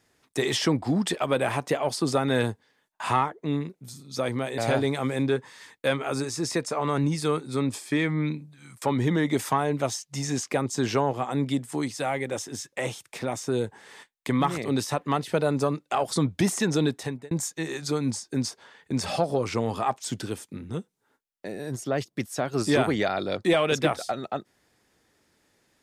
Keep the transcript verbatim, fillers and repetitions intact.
der ist schon gut, aber der hat ja auch so seine Haken, sag ich mal, in ja. Telling am Ende. Ähm, also es ist jetzt auch noch nie so, so ein Film vom Himmel gefallen, was dieses ganze Genre angeht, wo ich sage, das ist echt klasse gemacht. Nee. Und es hat manchmal dann so, auch so ein bisschen so eine Tendenz, so ins, ins, ins Horrorgenre abzudriften, ne? Ins leicht bizarre, surreale. Ja, ja oder es das. Gibt an, an